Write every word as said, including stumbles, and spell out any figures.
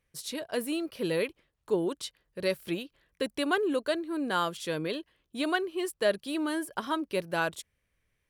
چھِ عظیٖم کھلٲڑۍ، کوچ، ریفری، تہٕ تمن لوٗکن ہُنٛد ناو شٲمِل یِمن ہنٛز ترقی منٛز اہم کِردار چھُ۔